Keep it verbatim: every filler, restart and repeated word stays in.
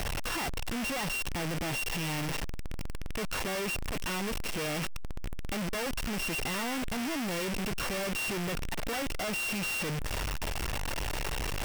Cut and dress are the best hand. Her clothes put on with care, and both Missus Allen and her maid declared she looked quite as she should.